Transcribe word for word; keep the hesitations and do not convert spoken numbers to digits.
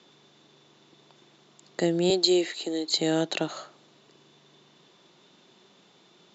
комедии в кинотеатрах